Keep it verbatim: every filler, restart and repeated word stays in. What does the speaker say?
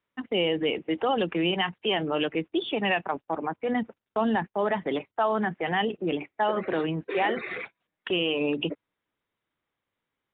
De, de, de todo lo que viene haciendo. Lo que sí genera transformaciones son las obras del Estado Nacional y el Estado Provincial que, que